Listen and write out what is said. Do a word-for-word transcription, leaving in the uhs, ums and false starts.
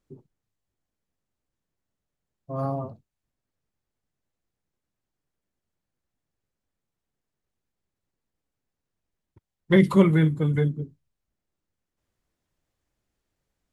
हाँ। बिल्कुल बिल्कुल बिल्कुल।